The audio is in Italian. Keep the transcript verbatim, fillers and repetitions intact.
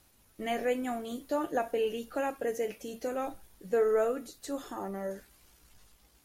Nel Regno Unito la pellicola prese il titolo "The Road to Honor".